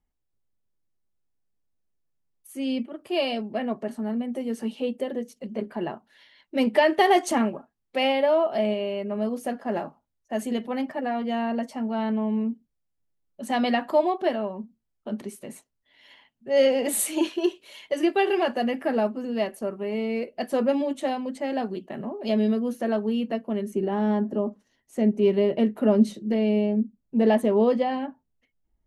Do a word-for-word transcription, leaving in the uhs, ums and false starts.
Sí, porque, bueno, personalmente yo soy hater de ch- del calado. Me encanta la changua, pero eh, no me gusta el calado. O sea, si le ponen calado ya la changua no... O sea, me la como, pero con tristeza. Eh, sí, es que para rematar el calado pues le absorbe, absorbe mucha, mucha del agüita, ¿no? Y a mí me gusta la agüita con el cilantro, sentir el, el crunch de, de la cebolla.